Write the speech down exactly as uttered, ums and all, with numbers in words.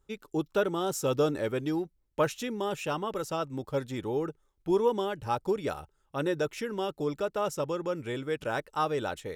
ઉત્તરમાં southern avenue, પશ્ચિમમાં Shyamaprasad Mukherjee road, પૂર્વમાં ઢાકુરિયા અને દક્ષિણમાં કોલકાતા સબઅર્બન રેલવે ટ્રેક આવેલા છે.